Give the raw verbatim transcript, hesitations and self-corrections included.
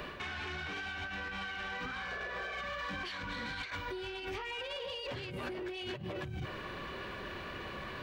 ये घड़ी जिसमें